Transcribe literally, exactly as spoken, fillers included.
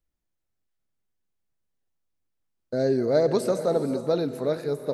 ايوه، أيوة. بص يا اسطى، انا بالنسبه لي الفراخ يا اسطى